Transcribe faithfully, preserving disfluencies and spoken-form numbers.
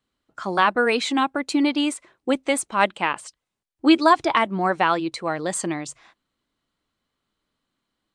collaboration opportunities with this podcast. We'd love to add more value to our listeners.